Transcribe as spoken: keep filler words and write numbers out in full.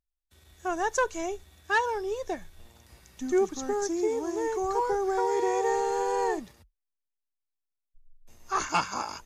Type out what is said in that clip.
Oh, that's okay. I don't either. Doofusburg Incorporated! Ah ha ha!